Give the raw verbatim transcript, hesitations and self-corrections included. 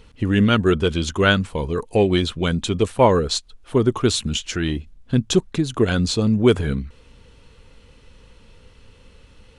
He remembered that his grandfather always went to the forest for the Christmas tree and took his grandson with him.